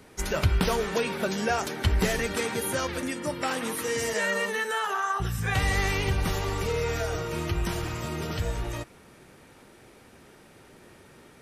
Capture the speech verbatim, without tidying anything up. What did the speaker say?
Don't wait for luck. Dedicate yourself and you go find yourself. Standing in the Hall of Fame. Yeah.